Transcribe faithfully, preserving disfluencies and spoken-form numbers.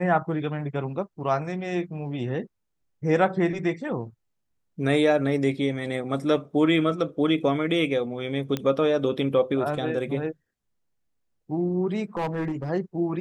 मैं आपको रिकमेंड करूंगा, पुराने में एक मूवी है, हेरा फेरी, देखे हो? नहीं यार, नहीं देखी है मैंने। मतलब पूरी मतलब पूरी कॉमेडी है क्या मूवी में? कुछ बताओ यार, दो तीन टॉपिक उसके अरे अंदर के। भाई पूरी कॉमेडी भाई, पूरी